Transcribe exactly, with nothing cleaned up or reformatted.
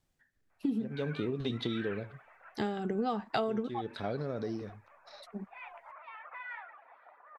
giống giống kiểu tiên tri rồi đó. Ờ đúng rồi, ờ đúng chưa rồi. Kịp thở nữa là đi rồi.